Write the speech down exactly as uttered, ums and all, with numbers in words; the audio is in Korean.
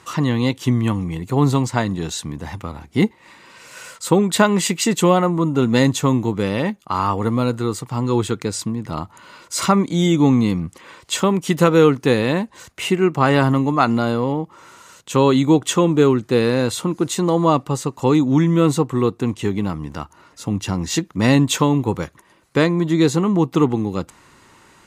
한영의 김영미 이렇게 혼성 사연주였습니다. 해바라기. 송창식 씨 좋아하는 분들 맨 처음 고백. 아, 오랜만에 들어서 반가우셨겠습니다. 삼이이공님 처음 기타 배울 때 피를 봐야 하는 거 맞나요? 저 이 곡 처음 배울 때 손끝이 너무 아파서 거의 울면서 불렀던 기억이 납니다. 송창식 맨 처음 고백. 백뮤직에서는 못 들어본 것 같아요.